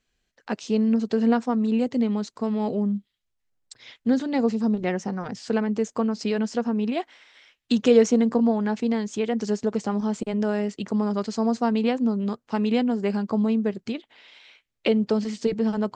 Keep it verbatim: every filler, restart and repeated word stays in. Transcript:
Aquí en- nosotros en la familia tenemos como un, no es un negocio familiar, o sea, no, es solamente es conocido en nuestra familia y que ellos tienen como una financiera, entonces lo que estamos haciendo es, y como nosotros somos familias, nos, no, familias nos dejan como invertir, entonces estoy pensando